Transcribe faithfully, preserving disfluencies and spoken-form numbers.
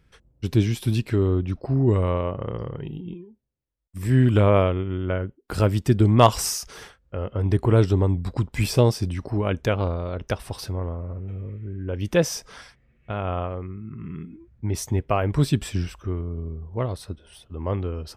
Je t'ai juste dit que du coup, euh, il, vu la, la gravité de Mars, euh, un décollage demande beaucoup de puissance et du coup altère, euh, altère forcément la, la vitesse. Euh, mais ce n'est pas impossible, c'est juste que voilà, ça, ça demande, ça